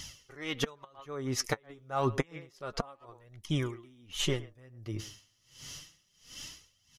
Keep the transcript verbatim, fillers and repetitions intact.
Reĝo malĝojis kaj li malbenis la tagon, en kiu li ŝin vendis.